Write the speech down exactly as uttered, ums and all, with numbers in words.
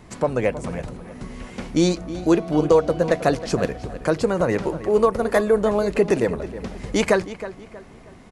സ്പം കേട്ട സമയത്ത് ഈ ഒരു പൂന്തോട്ടത്തിന്റെ കൽച്ചുമര് കൽച്ചുമര് എന്നറിയാം. പൂന്തോട്ടത്തിന്റെ കല്ലുകൊണ്ട് നമ്മൾ കെട്ടില്ലേ നമ്മൾ ഈ കൽ